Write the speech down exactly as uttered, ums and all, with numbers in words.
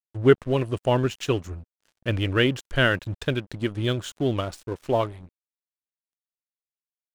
whipped one of the farmer's children, and the enraged parent intended to give the young schoolmaster a flogging.